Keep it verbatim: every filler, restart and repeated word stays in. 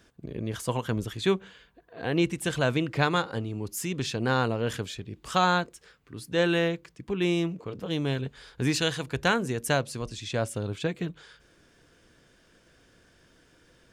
אני אחסוך לכם איזה חישוב, אני הייתי צריך להבין כמה אני מוציא בשנה על הרכב שלי, פחת, פלוס דלק, טיפולים, כל הדברים האלה. אז יש רכב קטן, זה יצא בסביבות ה-שישה עשר אלף שקל,